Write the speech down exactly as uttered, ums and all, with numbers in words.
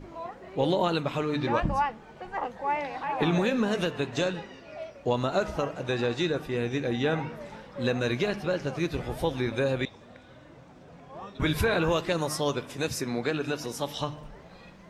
والله أعلم بحاله إيه دلوقتي. المهم هذا الدجال وما أكثر الدجاجيل في هذه الأيام. لما رجعت بقى لتدرية الحفاظ للذهبي، بالفعل هو كان صادق في نفس المجلد نفس الصفحة